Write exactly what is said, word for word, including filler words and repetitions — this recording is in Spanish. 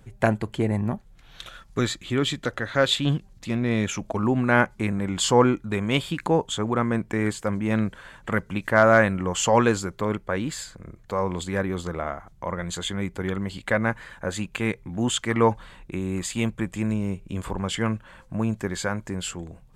que tanto quieren, ¿no? Pues Hiroshi Takahashi tiene su columna en El Sol de México, seguramente es también replicada en los soles de todo el país, en todos los diarios de la Organización Editorial Mexicana, así que búsquelo, eh, siempre tiene información muy interesante en su